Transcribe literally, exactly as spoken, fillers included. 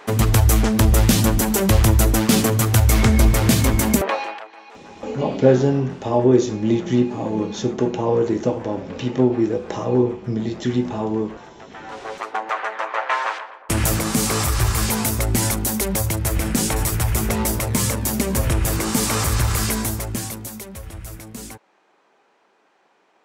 Present power is military power, superpower. They talk about people with a power, military power.